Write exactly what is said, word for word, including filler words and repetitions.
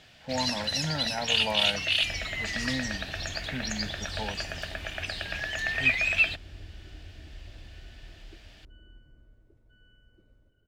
Form our inner and outer lives with meaning through the use of poetry. Peace.